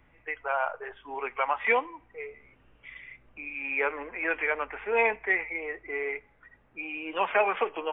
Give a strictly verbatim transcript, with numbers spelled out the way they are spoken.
de, la, de su reclamación eh, y han ido entregando antecedentes eh, eh, y no se ha resuelto. No,